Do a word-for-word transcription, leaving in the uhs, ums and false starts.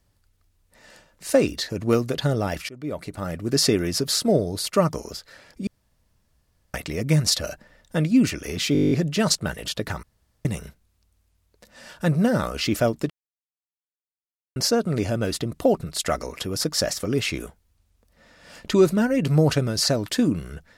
Fate had willed that her life should be occupied with a series of small struggles, slightly against her, and usually she had just managed to come winning. And now she felt that and certainly her most important struggle to a successful issue. To have married Mortimer Seltoun